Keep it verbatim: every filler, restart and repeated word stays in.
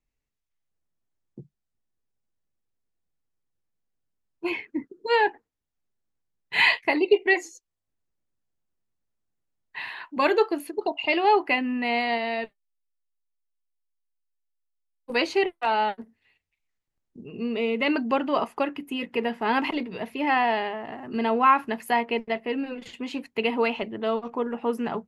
خليكي فريش. برضه قصته كانت حلوة، وكان آه، مباشر. آه، م- دامج برضه أفكار كتير كده، فأنا بحب اللي بيبقى فيها منوعة في نفسها كده. الفيلم مش ماشي في اتجاه واحد اللي هو كله حزن أو